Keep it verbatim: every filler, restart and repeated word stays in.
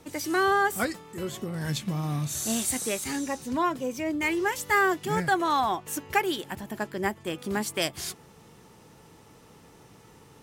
いたします。はい、よろしくお願いします。えー、さてさんがつも下旬になりました。京都もすっかり暖かくなってきまして、ね、